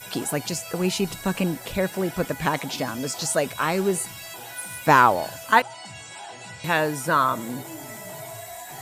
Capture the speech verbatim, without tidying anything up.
cookies. Like, just the way she fucking carefully put the package down was just like, I was foul. I has, um,